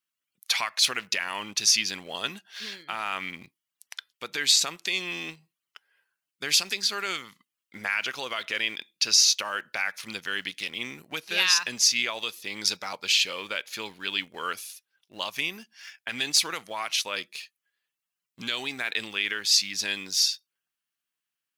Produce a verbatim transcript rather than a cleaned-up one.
talk sort of down to season one. Mm. Um, but there's something, there's something sort of magical about getting to start back from the very beginning with this yeah. and see all the things about the show that feel really worth loving, and then sort of watch, like, knowing that in later seasons